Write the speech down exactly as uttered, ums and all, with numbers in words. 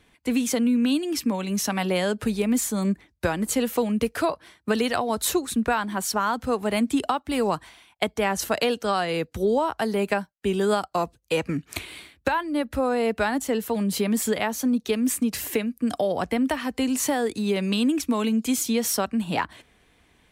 Det viser en ny meningsmåling, som er lavet på hjemmesiden børnetelefonen punktum d k, hvor lidt over tusind børn har svaret på, hvordan de oplever, at deres forældre øh, bruger og lægger billeder op af dem. Børnene på øh, børnetelefonens hjemmeside er sådan i gennemsnit femten år, og dem, der har deltaget i øh, meningsmålingen, de siger sådan her.